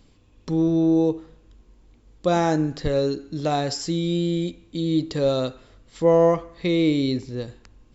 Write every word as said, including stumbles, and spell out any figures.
Bull plant the seed for his